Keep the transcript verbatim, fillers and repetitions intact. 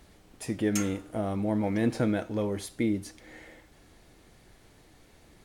to give me uh, more momentum at lower speeds.